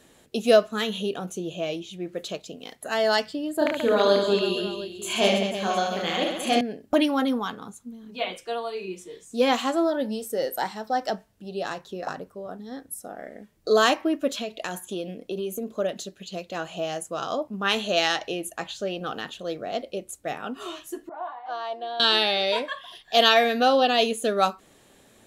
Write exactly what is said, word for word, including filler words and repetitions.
if you're applying heat onto your hair, you should be protecting it. I like to use a Pureology ten Color Fanatic, ten twenty-one in one or something like that. Yeah, it's got a lot of uses. Yeah, it has a lot of uses. I have like a Beauty I Q article on it. So like we protect our skin, it is important to protect our hair as well. My hair is actually not naturally red, it's brown. Surprise! I know. And I remember when I used to rock